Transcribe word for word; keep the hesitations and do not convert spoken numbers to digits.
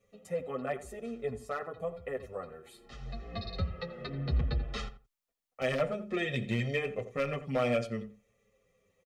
Take on Night City in Cyberpunk Edgerunners. I haven't played the game yet. A friend of mine has been